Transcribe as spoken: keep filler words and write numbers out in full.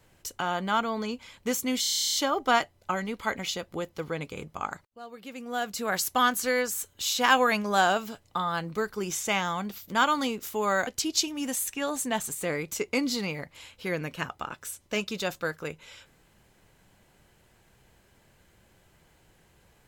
Uh, not only this new show, but our new partnership with the Renegade Bar. Well, we're giving love to our sponsors, showering love on Berkeley Sound, not only for teaching me the skills necessary to engineer here in the Catbox. Thank you, Jeff Berkeley.